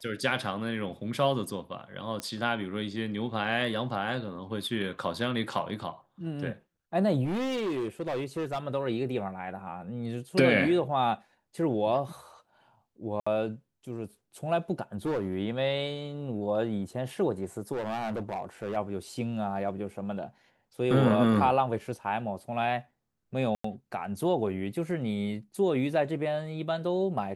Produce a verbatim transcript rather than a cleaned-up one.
就是家常的那种红烧的做法，然后其他比如说一些牛排、羊排可能会去烤箱里烤一烤。嗯嗯。对，哎，那鱼说到鱼，其实咱们都是一个地方来的哈。你说到鱼的话，其实我我就是从来不敢做鱼，因为我以前试过几次，做完了都不好吃，要不就腥啊，要不就什么的，所以我怕浪费食材嘛，我从来没有敢做过鱼。就是你做鱼在这边一般都买